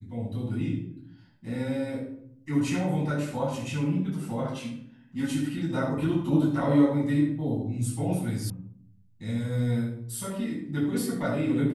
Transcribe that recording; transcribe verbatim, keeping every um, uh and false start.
bom todo aí, é, eu tinha uma vontade forte, eu tinha um ímpeto forte, e eu tive que lidar com aquilo tudo e tal, e eu aguentei, pô, uns bons meses. É, só que depois que eu parei, eu lembro